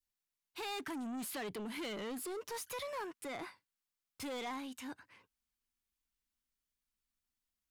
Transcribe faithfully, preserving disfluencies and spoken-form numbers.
陛下に無視されても平然としてるなんて。プライド。